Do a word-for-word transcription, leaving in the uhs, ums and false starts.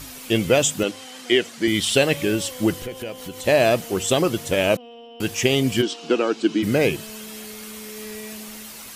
investment if the Senecas would pick up the tab or some of the tab, the changes that are to be made.